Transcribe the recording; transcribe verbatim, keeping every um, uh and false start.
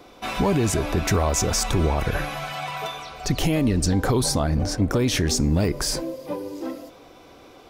What is it that draws us to water? To canyons and coastlines and glaciers and lakes?